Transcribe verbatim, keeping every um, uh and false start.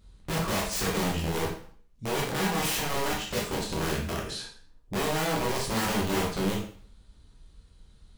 aircraft civil engineer. You will very much show much efforts to my advice. Will now both smile and yield to me?